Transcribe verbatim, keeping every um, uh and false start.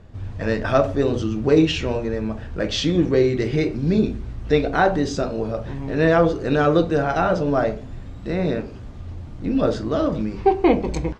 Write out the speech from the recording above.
And then her feelings was way stronger than mine. Like she was ready to hit me, thinking I did something with her. Mm-hmm. And then I was, and I looked at her eyes. I'm like, damn, you must love me.